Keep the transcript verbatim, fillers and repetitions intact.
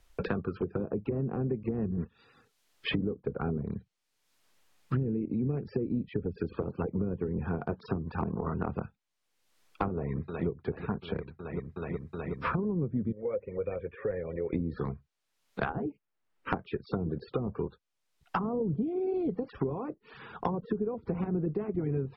tempers with her again and again. She looked at Aline. Really, you might say each of us has felt like murdering her at some time or another. Aline looked at Hatchet. How long have you been working without a tray on your easel? Eh? Hatchet sounded startled. Oh, yeah, that's right. I took it off to hammer the dagger in at the